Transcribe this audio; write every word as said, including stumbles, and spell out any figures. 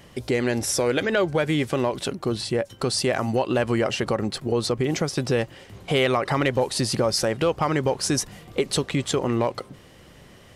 game then. So let me know whether you've unlocked Gus yet, Gus yet and what level you actually got him towards. I'll be interested to hear like how many boxes you guys saved up, how many boxes it took you to unlock